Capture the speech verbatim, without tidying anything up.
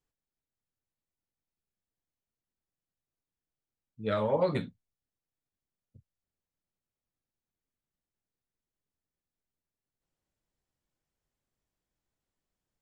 يا راجل.